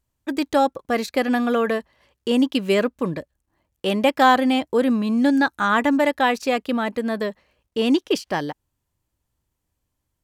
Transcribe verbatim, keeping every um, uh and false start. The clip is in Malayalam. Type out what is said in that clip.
ദി ടോപ്പ് പരിഷ്ക്കരണങ്ങളോട് എനിക്ക് വെറുപ്പുണ്ട്. എൻറെ കാറിനെ ഒരു മിന്നുന്ന, ആഡംബര കാഴ്ചയാക്കി മാറ്റുന്നത് എനിക്കിഷ്ടല്ല.